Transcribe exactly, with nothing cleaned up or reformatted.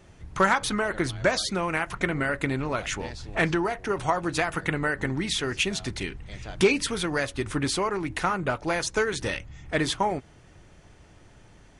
Perhaps America's best-known African-American intellectual and director of Harvard's African-American Research Institute, Gates was arrested for disorderly conduct last Thursday at his home